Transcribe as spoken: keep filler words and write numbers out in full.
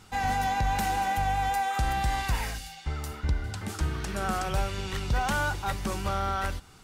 Nalanda Automat